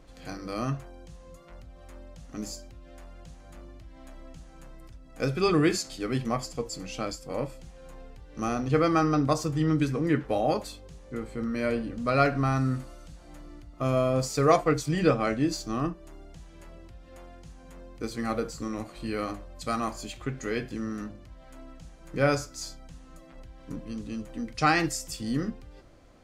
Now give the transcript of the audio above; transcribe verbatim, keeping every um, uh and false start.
Panda. Man ist. Er ist ein bisschen risky, aber ich mach's trotzdem. Scheiß drauf. Man, ich habe ja mein, mein Wasserdemon ein bisschen umgebaut. Für, für mehr. Weil halt mein äh, Seraph als Leader halt ist, ne? Deswegen hat er jetzt nur noch hier zweiundachtzig Crit Rate im. Wie heißt? In, in, im Giants Team.